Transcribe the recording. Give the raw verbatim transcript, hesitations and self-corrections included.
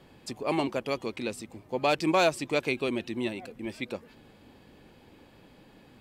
siku ama mkate wake wa kila siku. Kwa bahati mbaya siku yake iko imetimia, imefika.